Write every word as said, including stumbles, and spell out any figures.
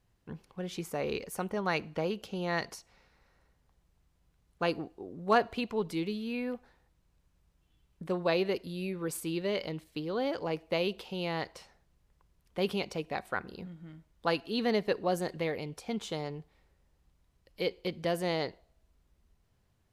what did she say? Something like they can't, like what people do to you, the way that you receive it and feel it, like they can't, they can't take that from you. Mm-hmm. Like even if it wasn't their intention, it, it doesn't,